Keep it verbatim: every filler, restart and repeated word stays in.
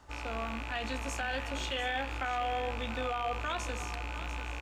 So I just decided to share how we do our process.